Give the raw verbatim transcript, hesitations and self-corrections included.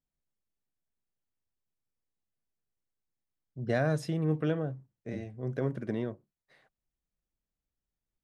Ya, sí, ningún problema. Eh, un tema entretenido.